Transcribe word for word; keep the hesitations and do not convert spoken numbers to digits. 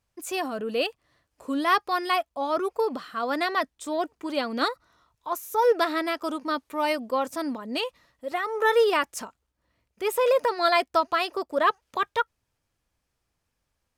मान्छेहरूले खुलापनलाई अरूको भावनामा चोट पुऱ्याउन असल बहानाको रूपमा प्रयोग गर्छन् भन्ने राम्ररी याद छ। त्यसैले त मलाई तपाईँको कुरा पटक्क